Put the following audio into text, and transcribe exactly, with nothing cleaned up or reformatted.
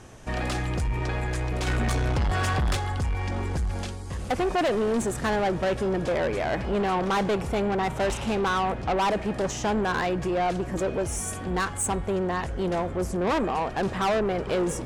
I think what it means is kind of like breaking the barrier. You know, my big thing when I first came out, a lot of people shunned the idea because it was not something that, you know, was normal. Empowerment is